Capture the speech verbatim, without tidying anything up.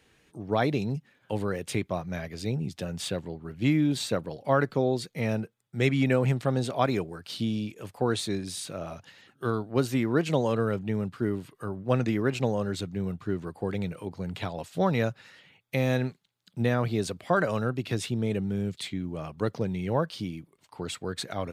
writing over at Tape Op Magazine. He's done several reviews, several articles, and maybe you know him from his audio work. He, of course, is uh, or was the original owner of New Improve, or one of the original owners of New Improve Recording in Oakland, California. And now he is a part owner because he made a move to uh, Brooklyn, New York. He, of course, works out